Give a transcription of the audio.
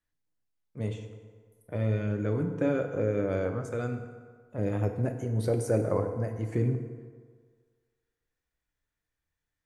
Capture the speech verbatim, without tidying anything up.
ماشي. آه لو انت آه مثلا آه هتنقي مسلسل او هتنقي فيلم.